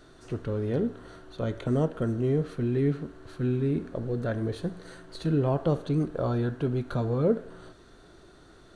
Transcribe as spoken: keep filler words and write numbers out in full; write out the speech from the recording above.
tutorial, so I cannot continue fully fully about the animation. Still lot of things are yet to be covered.